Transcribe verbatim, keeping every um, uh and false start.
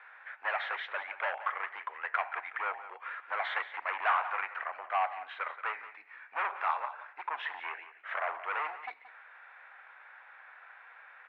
Nella sesta gli ipocriti con le cappe di piombo, nella settima i ladri tramutati in serpenti, nell'ottava i consiglieri fraudolenti